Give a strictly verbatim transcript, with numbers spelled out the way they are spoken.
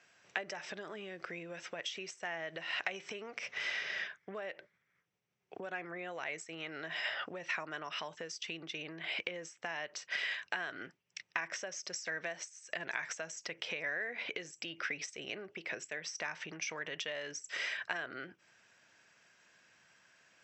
I definitely agree with what she said. I think what what I'm realizing with how mental health is changing is that um, access to service and access to care is decreasing because there's staffing shortages. Um,